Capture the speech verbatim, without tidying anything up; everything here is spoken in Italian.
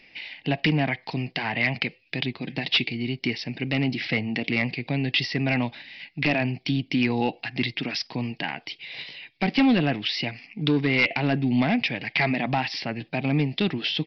la pena raccontare, anche per ricordarci che i diritti è sempre bene difenderli, anche quando ci sembrano garantiti o addirittura scontati. Partiamo dalla Russia, dove alla Duma, cioè la Camera bassa del Parlamento russo,